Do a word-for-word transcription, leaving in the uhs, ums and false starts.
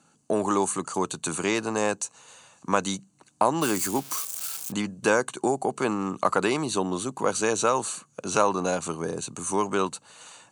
ongelooflijk grote tevredenheid. Maar die andere groep die duikt ook op in academisch onderzoek waar zij zelf zelden naar verwijzen. Bijvoorbeeld